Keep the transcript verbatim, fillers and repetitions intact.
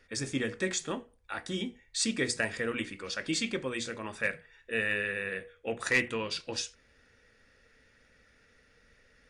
Es decir, el texto aquí sí que está en jeroglíficos. Aquí sí que podéis reconocer eh, objetos, os